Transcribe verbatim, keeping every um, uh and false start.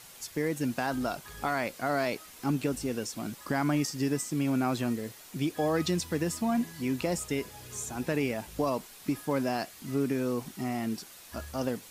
Spirits and bad luck. Alright, alright. I'm guilty of this one. Grandma used to do this to me when I was younger. The origins for this one, you guessed it, Santeria. Well, before that, voodoo and uh, other